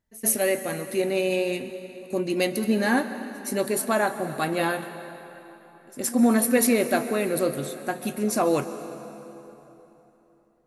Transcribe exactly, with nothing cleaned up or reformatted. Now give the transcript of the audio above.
Nuestra arepa no tiene condimentos ni nada, sino que es para acompañar. Es como una especie de taco de nosotros, taquito sin sabor.